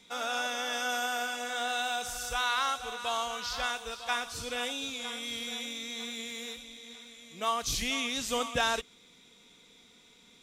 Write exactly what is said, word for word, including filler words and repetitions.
صبر باشد قطره‌ای ناچیز و در